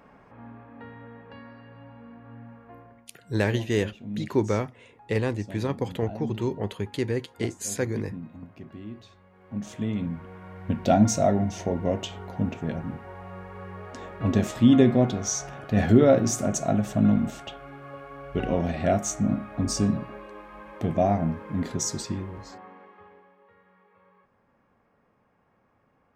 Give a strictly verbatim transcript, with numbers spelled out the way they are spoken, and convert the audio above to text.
La rivière Pikauba est l'un des plus importants cours d'eau entre Québec et Saguenay. Und flehen, mit Danksagung vor Gott kund werden. Und der Friede Gottes, der höher ist als alle Vernunft, wird eure Herzen und Sinn bewahren in Christus Jesus.